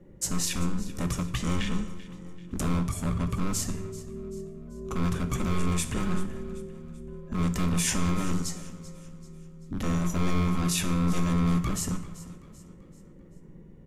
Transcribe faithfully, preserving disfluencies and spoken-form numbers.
sensation d'être piégé dans nos propres pensées, comme être pris dans une spirale, un état de shoregaze, de remémoration d'événements passés.